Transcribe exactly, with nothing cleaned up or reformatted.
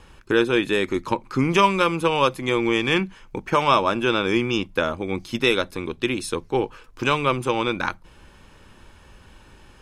그래서 이제 그 거, 긍정 감성어 같은 경우에는 뭐 평화, 완전한 의미 있다, 혹은 기대 같은 것들이 있었고, 부정 감성어는 낙